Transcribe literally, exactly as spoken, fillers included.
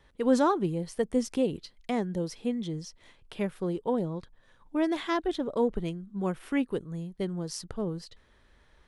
It was obvious that this gate and those hinges, carefully oiled, were in the habit of opening more frequently than was supposed.